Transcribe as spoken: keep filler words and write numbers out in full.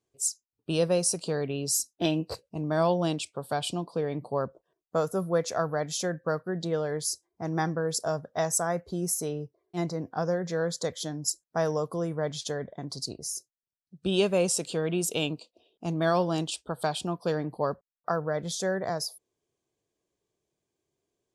B of A Securities, Incorporated, and Merrill Lynch Professional Clearing Corporation, both of which are registered broker-dealers and members of S I P C and in other jurisdictions by locally registered entities. B of A Securities, Incorporated and Merrill Lynch Professional Clearing Corporation are registered as